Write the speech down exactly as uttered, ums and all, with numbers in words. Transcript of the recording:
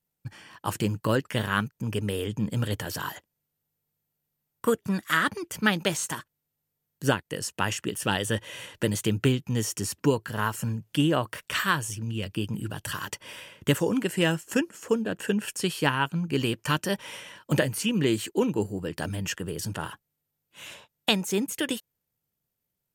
auf den goldgerahmten Gemälden im Rittersaal. »Guten Abend, mein Bester«, sagte es beispielsweise, wenn es dem Bildnis des Burggrafen Georg Kasimir gegenübertrat, der vor ungefähr fünfhundertfünfzig Jahren gelebt hatte und ein ziemlich ungehobelter Mensch gewesen war. »Entsinnst du dich